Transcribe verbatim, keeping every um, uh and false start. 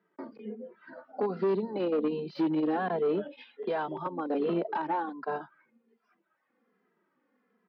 Guverineri Jenerali yamuhamagaye aranga